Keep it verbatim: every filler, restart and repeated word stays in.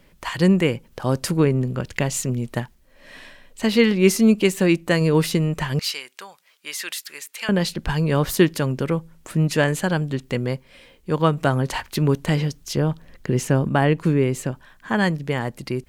다른 데 더 두고 있는 것 같습니다. 사실 예수님께서 이 땅에 오신 당시에도 예수 그리스도께서 태어나실 방이 없을 정도로 분주한 사람들 때문에 요관방을 잡지 못하셨죠. 그래서 말구유에서 하나님의 아들이